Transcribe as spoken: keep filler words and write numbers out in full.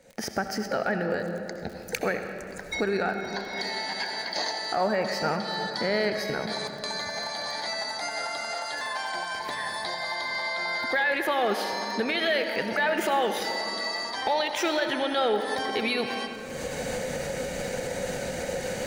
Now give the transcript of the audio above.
Spatsy stuff. I knew it. Wait, what do we got? Oh, heck no. Heck no. Gravity Falls. The music. The Gravity Falls. Only a true legend will know if you